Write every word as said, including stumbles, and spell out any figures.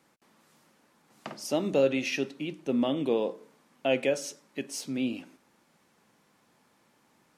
Somebody should eat the mango. I guess it's me.